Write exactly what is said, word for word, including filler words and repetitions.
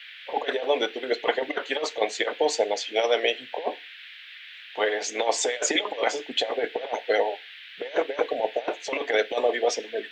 allá donde tú vives, por ejemplo, aquí los conciertos en la Ciudad de México, pues no sé, así lo podrás escuchar de fuera, pero ver, ver como tal, solo que de plano vivas en México.